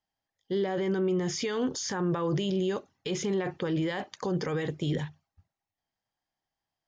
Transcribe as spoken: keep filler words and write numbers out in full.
La denominación San Baudilio es en la actualidad controvertida.